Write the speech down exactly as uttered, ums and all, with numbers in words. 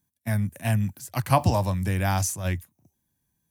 and and a couple of them they'd ask like,